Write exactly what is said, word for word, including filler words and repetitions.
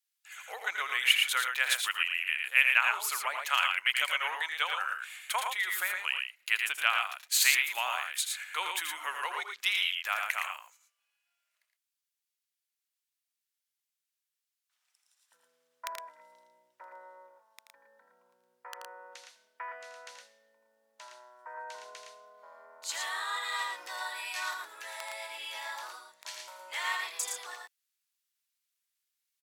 Organ donations are desperately needed, and now's the right time to become an organ donor. Talk to your family. Get the dot. Save lives. Go to heroic d dot com.